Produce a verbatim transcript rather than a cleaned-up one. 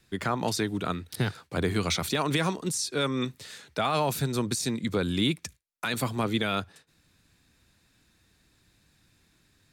Wir kamen auch sehr gut an ja. bei der Hörerschaft. Ja, und wir haben uns ähm, daraufhin so ein bisschen überlegt, einfach mal wieder